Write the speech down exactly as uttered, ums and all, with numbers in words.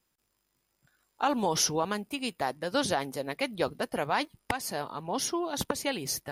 El mosso amb antiguitat de dos anys en aquest lloc de treball passa a mosso especialista.